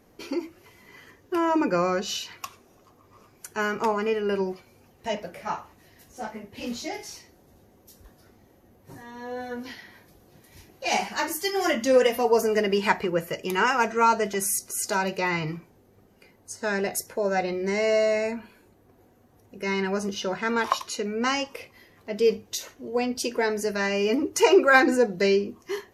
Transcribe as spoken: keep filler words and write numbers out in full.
Oh my gosh. Um, oh, I need a little paper cup so I can pinch it. Um, yeah, I just didn't want to do it if I wasn't going to be happy with it, you know. I'd rather just start again. So let's pour that in there. Again, I wasn't sure how much to make. I did twenty grams of A and ten grams of B.